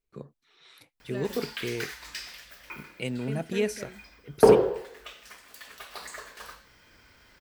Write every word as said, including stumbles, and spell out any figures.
Llegó claro. porque en una pieza, sí,